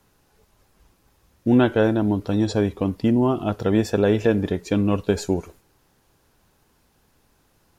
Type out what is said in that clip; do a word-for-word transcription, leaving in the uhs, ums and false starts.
Una cadena montañosa discontinua atraviesa la isla en dirección norte-sur.